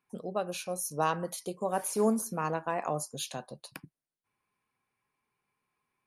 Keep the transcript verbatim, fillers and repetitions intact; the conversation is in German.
Das Obergeschoss war mit Dekorationsmalerei ausgestattet.